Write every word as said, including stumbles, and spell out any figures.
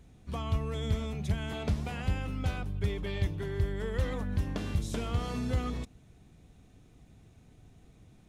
Barroom trying to find my baby girl. Some drunk